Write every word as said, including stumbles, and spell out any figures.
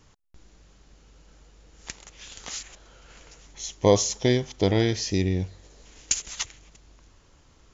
спасская вторая серия